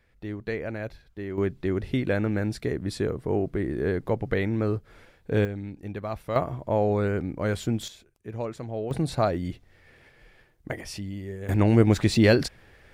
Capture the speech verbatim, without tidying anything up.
det er jo dag og nat. Det er jo et, det er jo et helt andet mandskab, vi ser for O B øh, går på banen med, øh, end det var før. Og, øh, og jeg synes, et hold som Horsens har i, man kan sige, øh, nogen vil måske sige alt,